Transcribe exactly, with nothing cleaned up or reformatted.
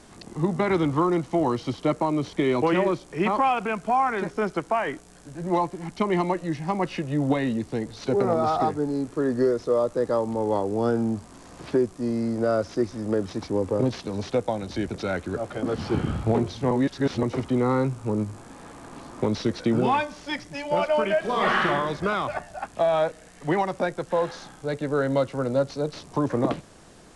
Who better than Vernon Forrest to step on the scale? Well, Tell he, us he's how, probably been part of it since the fight. Well, tell me how much you how much should you weigh? You think stepping well, on the scale? I've been eating pretty good, so I think I'm about one fifty-nine, sixty, maybe sixty-one pounds. Let's still let's step on and see if it's accurate. Okay, let's see. One, no, we just one fifty-nine, one, one sixty-one. One sixty-one. That's pretty close, Charles. Now, uh, we want to thank the folks. Thank you very much, Vernon. That's that's proof enough.